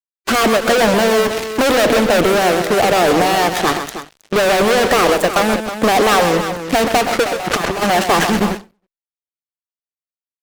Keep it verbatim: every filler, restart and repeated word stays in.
ทานเนี่ยก็ยังไม่ไม่ลดลงไปด้วยคืออร่อยมากค่ะเดี๋ยวไว้มีโอกาสเราจะต้องแนะนำให้ครอบครัวทานนะคะ